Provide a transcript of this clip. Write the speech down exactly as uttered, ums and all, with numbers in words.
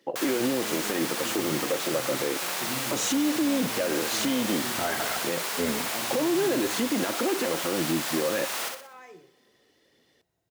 いわゆる荷物の整理とか処分とかした中で、まあ、シーディー ってあるよ シーディー、はいはいはい、ね、うん、このじゅうねんで シーディー なくなっちゃいましたね、事実上ね。